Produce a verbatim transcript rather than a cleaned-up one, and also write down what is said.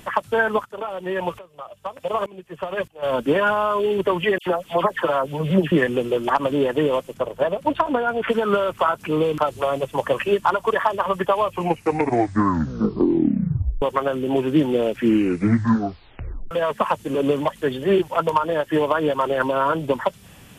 حتى الوقت الراهن هي ملتزمه اصلا بالرغم من اتصالاتنا بها وتوجيهنا مذكره موجودين فيها العمليه هذه والتصرف هذا، وان شاء الله يعني خلال الساعات القادمه نسمع الخير. على كل حال نحن بتواصل مستمر مع الموجودين في صحه المحتجزين وانه معناها في وضعيه معناها ما عندهم حتى